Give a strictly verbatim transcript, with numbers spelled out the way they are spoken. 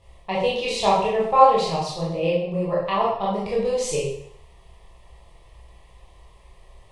I think you stopped at her father's house one day when we were out on the Kabousie.